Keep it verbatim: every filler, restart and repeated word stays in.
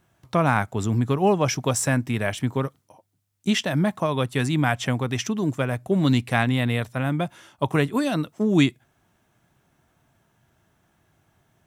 találkozunk, mikor olvasjuk a Szentírást, mikor Isten meghallgatja az imádságunkat, és tudunk vele kommunikálni ilyen értelemben, akkor egy olyan új